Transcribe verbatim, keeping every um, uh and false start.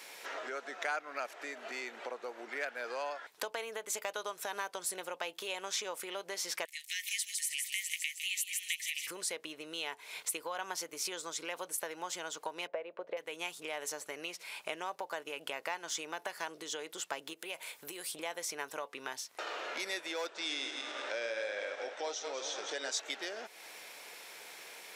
διότι κάνουν αυτή την πρωτοβουλία εδώ. Το πενήντα τοις εκατό των θανάτων στην Ευρωπαϊκή Ένωση οφείλονται στις καρδιοπάθειες που στις τελευταίες δεκαετίες τείνουν να εξελιχθούν σε επιδημία. Στη χώρα μας ετησίως νοσηλεύονται στα δημόσια νοσοκομεία περίπου τριάντα εννέα χιλιάδες ασθενείς, ενώ από καρδιαγγειακά νοσήματα χάνουν τη ζωή τους παγκύπρια δύο χιλιάδες συνανθρώποι μας. Είναι διότι ε, ο κόσμος δεν ασκείται.